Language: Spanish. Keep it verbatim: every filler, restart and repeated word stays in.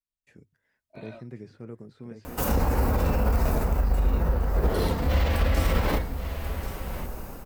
Yo- Pero hay Ah, gente que solo consume ciertas cosas y no consume otras.